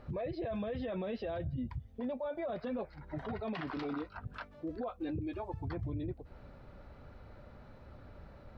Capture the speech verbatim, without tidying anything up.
Maisha maisha maisha aje. Nilikwambia wachanga kukua kama mtu mwenye kukua na nimetoka kuvepo nini